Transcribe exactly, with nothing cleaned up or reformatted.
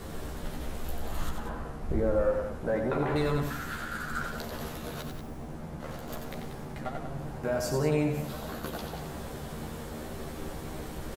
We got our magnesium, Vaseline,